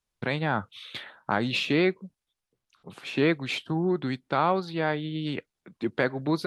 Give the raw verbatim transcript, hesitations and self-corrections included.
treinar. Aí chego, chego, estudo e tal, e aí eu pego o busão.